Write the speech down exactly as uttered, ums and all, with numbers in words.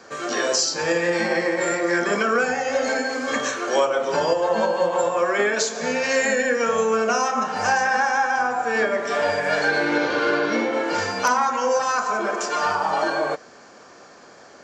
Just singing in the rain, what a glorious feeling. I'm happy again. I'm laughing at town.